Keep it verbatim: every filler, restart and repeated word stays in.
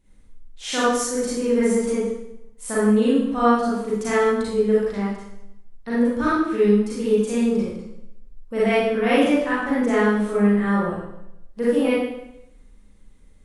Shops were to be visited, some new part of the town to be looked at, and the pump room to be attended, where they paraded up and down for an hour, looking at